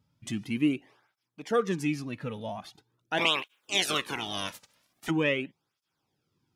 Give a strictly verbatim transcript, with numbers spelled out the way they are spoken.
YouTube T V, the Trojans easily could have lost. I mean, easily could have lost to a